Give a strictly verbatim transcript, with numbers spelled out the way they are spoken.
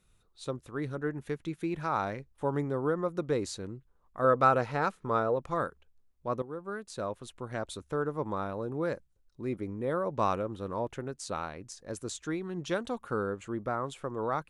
some three hundred fifty feet high, forming the rim of the basin, are about a half mile apart, while the river itself is perhaps a third of a mile in width, leaving narrow bottoms on alternate sides as the stream in gentle curves rebounds from the rocky